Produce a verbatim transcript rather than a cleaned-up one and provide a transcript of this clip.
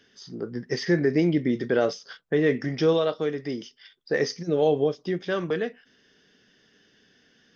Aslında eskiden dediğin gibiydi biraz. Bence güncel olarak öyle değil. Mesela eskiden o Wolf Team falan böyle